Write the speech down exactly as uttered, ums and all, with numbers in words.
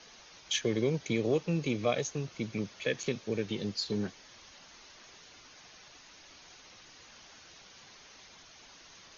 Entschuldigung, die roten, die weißen, die Blutplättchen oder die Enzyme?